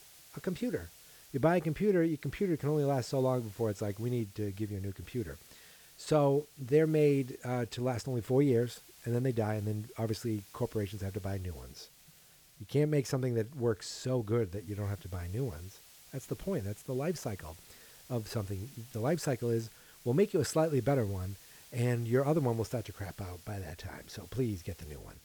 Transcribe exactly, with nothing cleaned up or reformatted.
a computer. You buy a computer, your computer can only last so long before it's like, we need to give you a new computer. So they're made uh, to last only four years, and then they die, and then obviously corporations have to buy new ones. You can't make something that works so good that you don't have to buy new ones. That's the point. That's the life cycle of something. The life cycle is, we'll make you a slightly better one, and your other one will start to crap out by that time. So please get the new one.